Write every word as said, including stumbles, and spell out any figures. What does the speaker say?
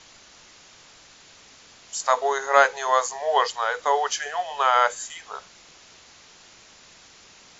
С тобой играть невозможно. Это очень умная Афина.